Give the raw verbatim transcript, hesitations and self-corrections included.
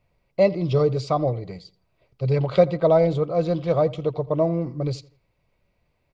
and enjoy the summer holidays. The Democratic Alliance would urgently write to the Kopanong Minister